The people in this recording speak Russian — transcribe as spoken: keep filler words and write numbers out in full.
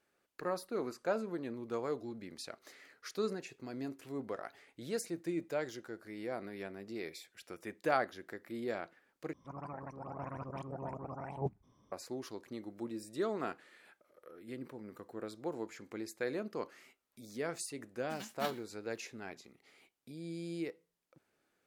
Простое высказывание, ну давай углубимся. Что значит момент выбора? Если ты так же, как и я, ну я надеюсь, что ты так же, как и я, прослушал книгу «Будет сделано», я не помню, какой разбор, в общем, полистай ленту, я всегда ставлю задачи на день. И